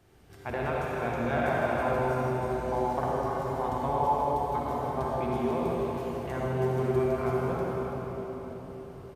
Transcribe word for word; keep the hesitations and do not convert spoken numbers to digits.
adalah gambar atau cover foto atau cover video yang berbentuk rambut